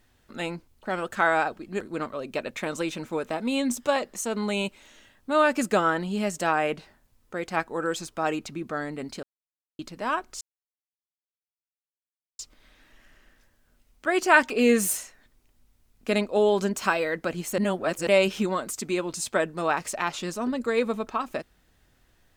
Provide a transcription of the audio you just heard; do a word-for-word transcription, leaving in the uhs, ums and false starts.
Kramamakara, we, we don't really get a translation for what that means, but suddenly Moak is gone. He has died. Bra'tac orders his body to be burned until he to that. Bra'tac is getting old and tired, but he said no, today he wants to be able to spread Moak's ashes on the grave of Apophis.